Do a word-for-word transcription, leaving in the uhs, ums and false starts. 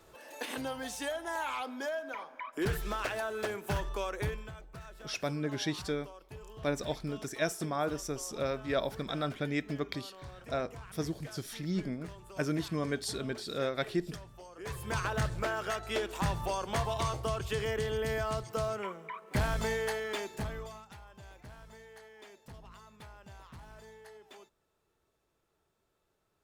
احنا مشينا يا عمنا. Spannende Geschichte. War jetzt auch ne, das erste Mal, dass das, äh, wir auf einem anderen Planeten wirklich äh, versuchen zu fliegen. Also nicht nur mit, mit äh, Raketen.